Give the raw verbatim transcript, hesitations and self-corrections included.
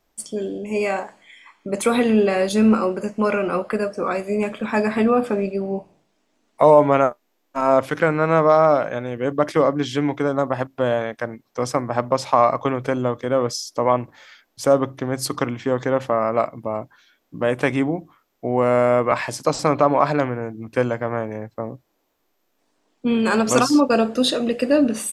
اللي هي بتروح الجيم او بتتمرن او كده بتبقوا عايزين ياكلوا حاجة حلوة فبيجيبوه. اه، ما انا آه، فكرة ان انا بقى يعني بقيت باكله قبل الجيم وكده، إن انا بحب يعني كان كنت مثلا بحب اصحى اكل نوتيلا وكده، بس طبعا بسبب كمية السكر اللي فيها وكده فلا ب- بقيت اجيبه. وبقى حسيت اصلا إن طعمه احلى من النوتيلا كمان يعني، فاهم؟ أمم، انا بصراحة بس ما جربتوش قبل كده، بس